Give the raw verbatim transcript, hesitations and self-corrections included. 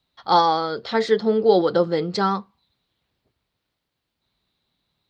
呃，他是通过我的文章。